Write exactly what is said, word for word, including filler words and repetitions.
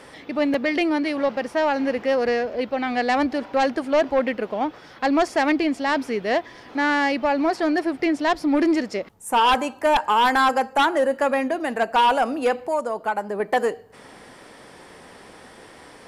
இப்போ இந்த பில்டிங் வந்து இவ்வளோ பெருசாக வளர்ந்துருக்கு. ஒரு இப்போ நாங்கள் லெவன்த்து டுவெல்த்து ஃப்ளோர் போட்டுட்ருக்கோம். ஆல்மோஸ்ட் செவன்டீன் ஸ்லாப்ஸ் இது. நான் இப்போ ஆல்மோஸ்ட் வந்து ஃபிஃப்டீன் ஸ்லாப்ஸ் முடிஞ்சிருச்சு. சாதிக்க ஆணாகத்தான் இருக்க வேண்டும் என்ற காலம் எப்போதோ கடந்து விட்டது.